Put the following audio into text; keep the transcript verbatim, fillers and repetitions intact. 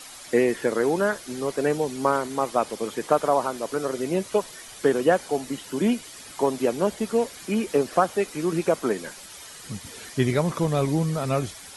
eh, se reúna, no tenemos más, más datos, pero se está trabajando a pleno rendimiento, pero ya con bisturí, con diagnóstico y en fase quirúrgica plena. Y digamos con algún análisis